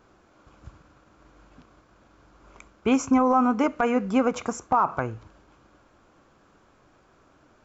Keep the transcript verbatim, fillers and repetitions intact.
песня улан удэ поет девочка с папой